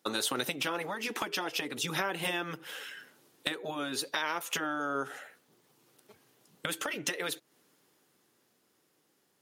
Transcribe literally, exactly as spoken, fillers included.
on this one. I think, Johnny, where did you put Josh Jacobs? You had him. It was after. It was pretty. It was.